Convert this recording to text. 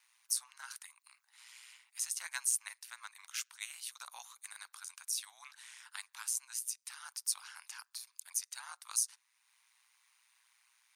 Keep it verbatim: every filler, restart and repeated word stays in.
zum Nachdenken. Es ist ja ganz nett, wenn man im Gespräch oder auch in einer Präsentation ein passendes Zitat zur Hand hat. Ein Zitat, was